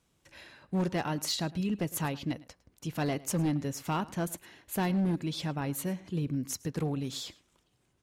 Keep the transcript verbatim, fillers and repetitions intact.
wurde als stabil bezeichnet. Die Verletzungen des Vaters seien möglicherweise lebensbedrohlich.